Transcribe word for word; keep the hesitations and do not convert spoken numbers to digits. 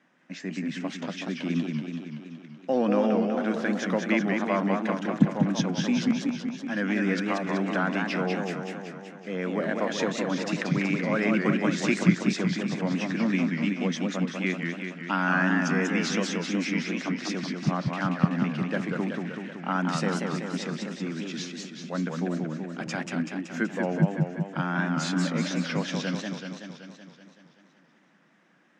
Actually, be his first touch of the game. All in all, I don't think Scott Bain will have a more comfortable performance all season, and it really is part of his old adage of uh, whatever Celtic want to take away, or anybody wants to take away from Celtic's performance, you can only beat what's in front of you. And uh, these sorts of things usually come to Celtic Park camp and make it difficult. And the Celtic today, which is wonderful attacking football and some excellent crosses in.